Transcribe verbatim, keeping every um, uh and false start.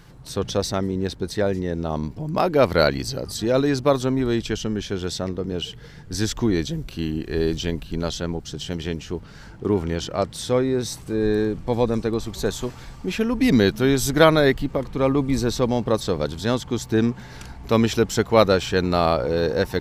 co czasami niespecjalnie nam pomaga w realizacji, ale jest bardzo miłe i cieszymy się, że Sandomierz zyskuje dzięki, dzięki naszemu przedsięwzięciu również. A co jest powodem tego sukcesu? My się lubimy, to jest zgrana ekipa, która lubi ze sobą pracować. W związku z tym to myślę przekłada się na efekt